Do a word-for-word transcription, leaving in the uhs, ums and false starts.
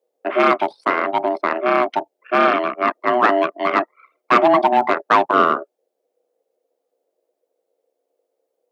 ห้าจุดสามจนถึงสามสิบห้าจุดห้านะครับทั้งวันนะครับตอนที่มันจะมีโอกาสไปต่อ